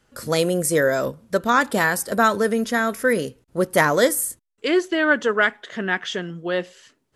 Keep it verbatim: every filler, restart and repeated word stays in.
Claiming Zero, the podcast about living child-free with Dallas. Is there a direct connection with